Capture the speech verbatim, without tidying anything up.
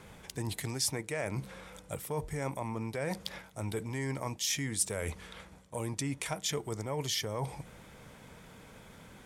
Then you can listen again at four p.m. on Monday and at noon on Tuesday, or indeed catch up with an older show